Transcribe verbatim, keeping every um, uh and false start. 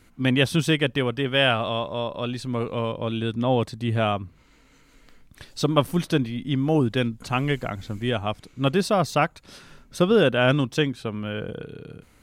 Men jeg synes ikke, at det var det værd at, at, at, ligesom at, at, at lede den over til de her, som var fuldstændig imod den tankegang, som vi har haft. Når det så er sagt, så ved jeg, at der er nogle ting, som, øh,